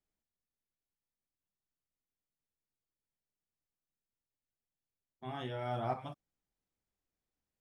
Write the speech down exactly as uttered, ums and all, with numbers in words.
हाँ यार आप मत।